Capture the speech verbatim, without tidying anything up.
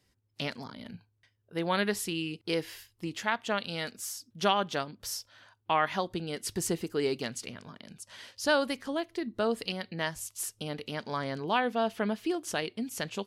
antlion. They wanted to see if the trapjaw ant's jaw jumps are helping it specifically against antlions. So they collected both ant nests and antlion larvae from a field site in central